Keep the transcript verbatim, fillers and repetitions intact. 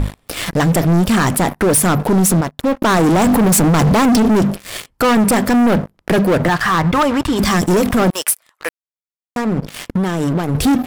หลังจากนี้ค่ะจะตรวจสอบคุณสมบัติทั่วไปและคุณสมบัติด้านเทคนิคก่อนจะกำหนดประกวดราคาด้วยวิธีทางอิเล็กทรอนิกส์ในวันที่